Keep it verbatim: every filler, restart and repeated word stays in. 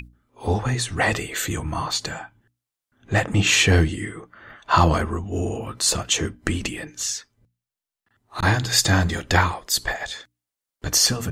always ready for your master. Let me show you how I reward such obedience. I understand your doubts, pet, but Silver